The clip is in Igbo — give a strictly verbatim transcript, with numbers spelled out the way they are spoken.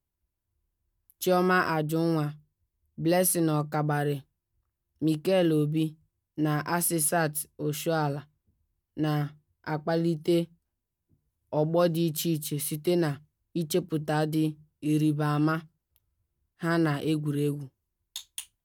Chioma Ajunwa, Blessing Ọkagbare, Mikel Obi na Asisat Oshoala na-akpalite ọgbọ dị iche iche site na ichepụta dị ịrịba ama ha na egwuregwu.